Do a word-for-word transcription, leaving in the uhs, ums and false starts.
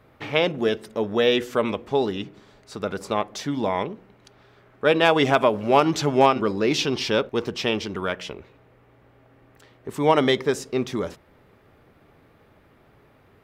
hand width away from the pulley so that it's not too long. Right now we have a one-to-one relationship with the change in direction. If we want to make this into a